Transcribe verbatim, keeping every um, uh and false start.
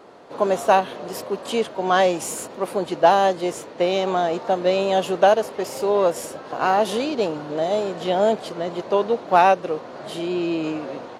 Começar a discutir com mais profundidade esse tema e também ajudar as pessoas a agirem, né, diante, né, de todo o quadro de